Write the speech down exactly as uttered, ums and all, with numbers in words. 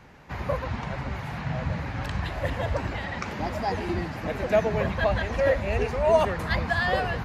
That's not even. That's a double when you call injured and he's injured. I thought it was.